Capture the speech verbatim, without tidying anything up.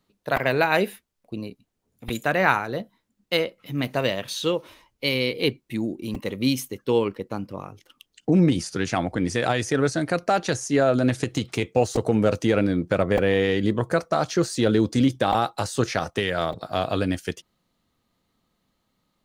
tra real life, quindi vita reale, e metaverso e, e più interviste, talk e tanto altro. Un misto, diciamo, quindi se hai sia la versione cartacea sia l'N F T che posso convertire nel, per avere il libro cartaceo, sia le utilità associate a, a, all'N F T.